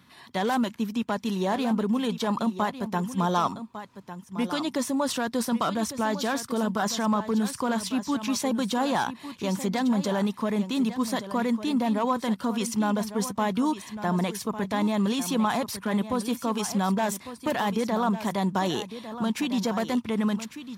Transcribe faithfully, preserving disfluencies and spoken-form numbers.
dalam aktiviti parti liar yang bermula jam empat petang semalam. Berikutnya, kesemua seratus empat belas pelajar sekolah berasrama penuh sekolah Sri Puteri Cyberjaya yang sedang menjalani kuarantin di Pusat Kuarantin dan Rawatan COVID sembilan belas Bersepadu Taman Ekspo Pertanian Malaysia M A E P S kerana positif COVID sembilan belas berada dalam keadaan baik. Menteri di Jabatan Perdana Menteri